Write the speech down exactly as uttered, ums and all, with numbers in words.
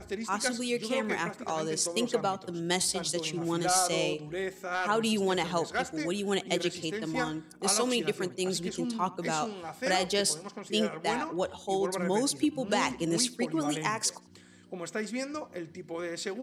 Possibly your camera after all this. Think about the message that you want to say. How do you want to help people? What do you want to educate them on? There's so many different things we can talk about, but I just think that what holds most people back in this frequently asked